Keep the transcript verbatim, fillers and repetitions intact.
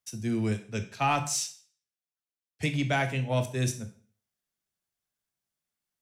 to do with the C O Ts piggybacking off this.